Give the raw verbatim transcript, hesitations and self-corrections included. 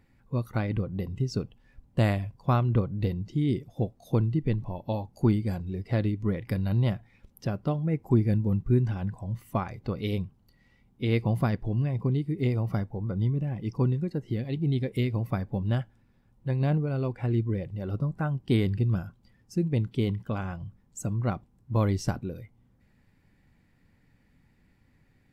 ว่าใครโดดเด่นที่สุดแต่ความโดดเด่นที่หกคนที่เป็นผอ.คุยกันหรือ calibrate กันนั้นเนี่ยจะต้องไม่คุยกันบนพื้นฐานของฝ่ายตัวเอง A ของฝ่ายผมไงคนนี้คือ A ของฝ่ายผมแบบนี้ไม่ได้อีกคนนึงก็จะเถียงอันนี้นี่ก็ A ของฝ่ายผมนะดังนั้นเวลาเรา calibrate เนี่ยเราต้องตั้งเกณฑ์ขึ้นมาซึ่งเป็นเกณฑ์กลางสำหรับบริษัทเลย